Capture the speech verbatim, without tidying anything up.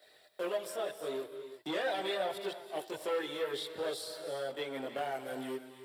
alongside for you. Yeah, I mean, after after thirty years plus uh, being in a band, and you